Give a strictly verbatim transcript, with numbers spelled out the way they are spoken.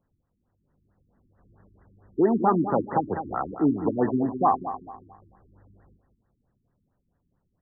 Income per capita is rising fast.